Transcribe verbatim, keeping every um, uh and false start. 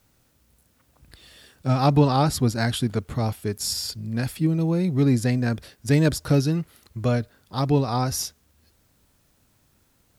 Uh, Abu al-As was actually the Prophet's nephew in a way, really Zainab, Zainab's cousin, but Abu al-As